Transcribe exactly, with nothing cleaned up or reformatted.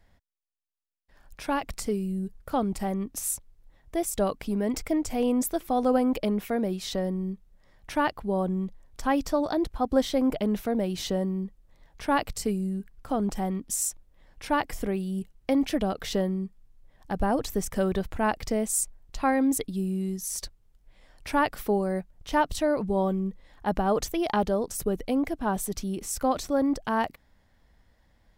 Track two. Contents. This document contains the following information. Track one. Title and publishing information. Track two. Contents. Track three. Introduction. About this code of practice. Terms used. Track four. Chapter one. About the Adults with Incapacity Scotland Act.